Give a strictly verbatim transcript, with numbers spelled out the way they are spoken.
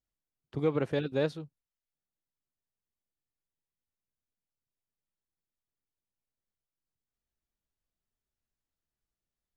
¿Tú qué prefieres de eso?